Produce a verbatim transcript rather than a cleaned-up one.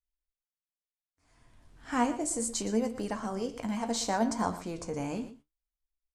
Hi, this is Julie with Beadaholique, and I have a show and tell for you today.